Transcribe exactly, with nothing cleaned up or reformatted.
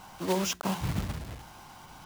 ложка